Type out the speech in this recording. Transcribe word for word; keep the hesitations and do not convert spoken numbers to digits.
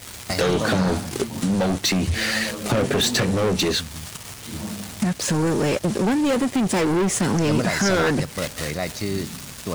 those kind of multi-purpose technologies. Absolutely. One of the other things I recently heard